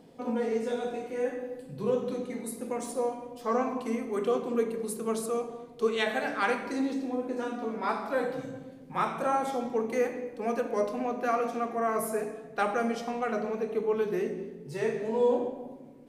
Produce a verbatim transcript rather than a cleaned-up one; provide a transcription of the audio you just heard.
তোমরা এই জায়গা থেকে দূরত্ব কি বুঝতে পারছো, সরণ কি ওইটাও তোমরা কি বুঝতে পারছো। তো এখানে আরেকটা জিনিস তোমাদেরকে জানতে হবে, মাত্রা কি। মাত্রা সম্পর্কে তোমাদের প্রথম অধ্যায়ে আলোচনা করা আছে। তারপরে আমি সংজ্ঞাটা তোমাদেরকে বলে দেই যে কোনো